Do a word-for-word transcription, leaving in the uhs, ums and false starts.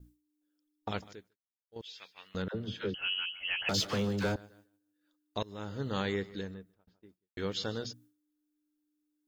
Artık o sapanların sözlerine kaçmayın da Allah'ın ayetlerini tasdik ediyorsanız